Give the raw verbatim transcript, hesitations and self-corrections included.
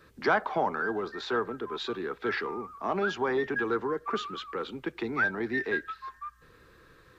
Jack Horner was the servant of a city official on his way to deliver a Christmas present to King Henry the Eighth.